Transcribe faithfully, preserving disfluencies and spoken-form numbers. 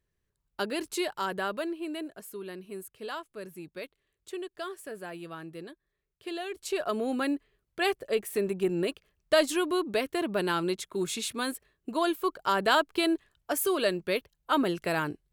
اگرچہ آدابن ہٕنٛدٮ۪ن اصوٗلن ہٕنٛز خلاف ورزی پٮ۪ٹھ چھُنہٕ کانٛہہ سزا یِوان دِنہٕ، کھلٲڑۍ چھِ عموٗمن پرٛٮ۪تھ أکۍ سٕنٛدِ گنٛدنٕکۍ تجربہٕ بہتر بناونٕچ کوٗشش منٛز گولفک آداب کٮ۪ن اصوٗلن پٮ۪ٹھ عمل کران۔